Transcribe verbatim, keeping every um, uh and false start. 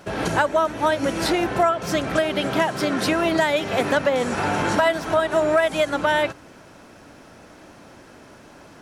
At one point with two props, including Captain Dewey Lake in the bin. Bonus point already in the bag.